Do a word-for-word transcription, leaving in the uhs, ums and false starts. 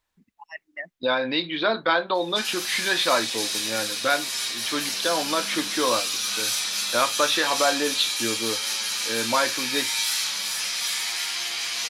Hâliyle. Yani ne güzel, ben de onların çöküşüne şahit oldum yani. Ben çocukken onlar çöküyorlardı işte. E, hatta şey haberleri çıkıyordu. Eee, Michael Jack